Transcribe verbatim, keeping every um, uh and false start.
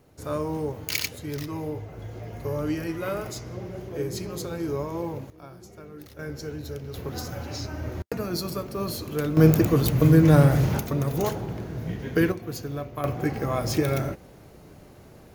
estado siendo todavía aisladas, eh, sí nos han ayudado a estar ahorita en cero incendios forestales. Bueno, esos datos realmente corresponden a CONAFOR, pero pues es la parte que va hacia